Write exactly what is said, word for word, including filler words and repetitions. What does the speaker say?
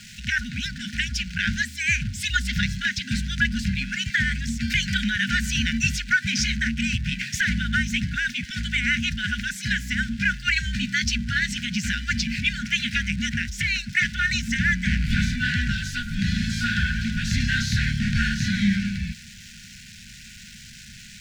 Mercado importante pra você. Se você faz parte dos públicos prioritários, vem tomar a vacina e se proteger da gripe. Saiba mais em plave.br barra vacinação. Procure uma unidade básica de saúde e mantenha a caderneta sempre atualizada. Vacina é nossa força. Vacinação do Brasil.